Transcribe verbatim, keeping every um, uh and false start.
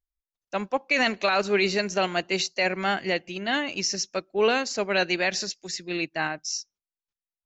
Tampoc queden clars els orígens del mateix terme llatina i s'especula sobre diverses possibilitats.